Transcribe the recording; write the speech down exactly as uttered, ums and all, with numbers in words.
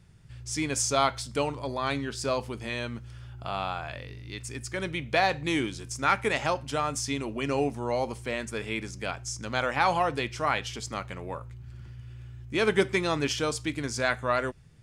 Cena sucks. Don't align yourself with him. Uh, it's it's going to be bad news. It's not going to help John Cena win over all the fans that hate his guts. No matter how hard they try, it's just not going to work. The other good thing on this show, speaking of Zack Ryder,